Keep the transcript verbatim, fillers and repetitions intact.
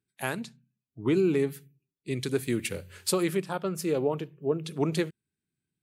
and will live into the future. So if it happens here, won't it, won't, wouldn't it